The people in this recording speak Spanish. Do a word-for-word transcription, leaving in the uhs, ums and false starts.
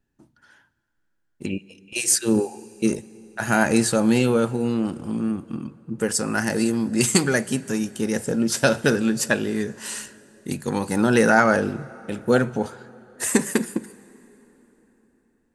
Y, y su, y- ajá, y su amigo es un, un- un personaje bien, bien blaquito y quería ser luchador de lucha libre. Y como que no le daba el, el cuerpo.